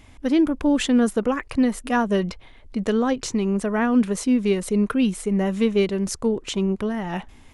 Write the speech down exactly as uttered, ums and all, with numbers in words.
But in proportion as the blackness gathered, did the lightnings around Vesuvius increase in their vivid and scorching glare.